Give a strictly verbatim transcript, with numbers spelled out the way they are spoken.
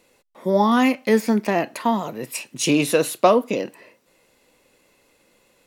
Why isn't that taught? It's Jesus spoke it.